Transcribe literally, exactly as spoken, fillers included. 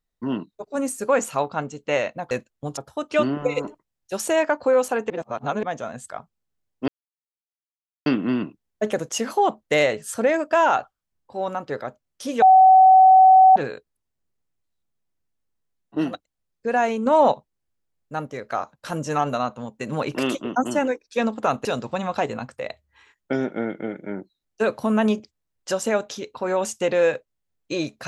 うん。そこにすごい差を感じて、なんか本当東京って女性が雇用されてるからなる前じゃないですか。うんうん。だけど地方ってそれがこうなんていうか企業うんぐらいのなんていうか感じなんだなと思って、もう育休、うんうんうん、男性の育休のことなんてどこにも書いてなくて、うんうんうんうん、こんなに女性をき雇用してるいい会